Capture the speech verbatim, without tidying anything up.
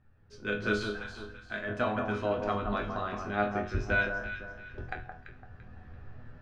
That just I I tell them this all the time with my clients and athletes is that